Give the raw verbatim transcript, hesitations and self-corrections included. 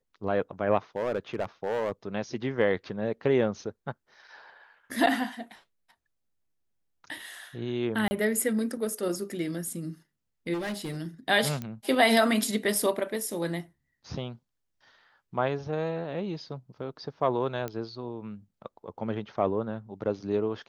Lá, vai lá fora, tira foto, né? Se diverte, né? Criança. E, Ai, deve ser muito gostoso o clima, assim. Eu imagino. Eu acho uhum, que vai realmente de pessoa para pessoa, né? sim. Mas é, é isso. Foi o que você falou, né? Às vezes o, como a gente falou, né? O brasileiro acho